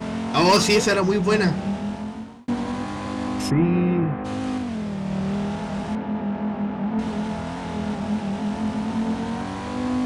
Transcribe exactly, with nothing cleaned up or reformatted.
Oh, sí, esa era muy buena. Sí.